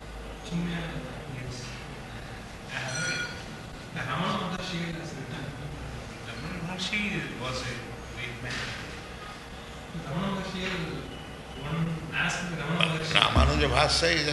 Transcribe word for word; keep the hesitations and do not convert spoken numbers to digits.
Yes. I have heard. The Raman Maharshi has written. Raman Maharshi was a great man. Raman Maharshi, one asked Raman Maharshi. Ramanuja Bhashya is